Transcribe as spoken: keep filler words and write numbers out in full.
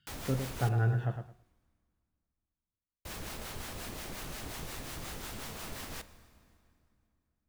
ก็ตามนั้นนะครับ